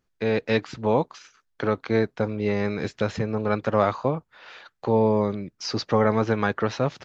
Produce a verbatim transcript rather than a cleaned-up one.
eh, Xbox creo que también está haciendo un gran trabajo con sus programas de Microsoft